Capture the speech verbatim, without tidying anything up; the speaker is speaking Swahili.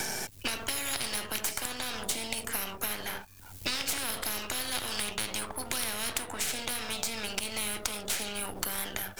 Mapera inapatikana mjini Kampala. Mji wa Kampala una idadi kubwa ya watu kushinda miji mingine yote nchini Uganda.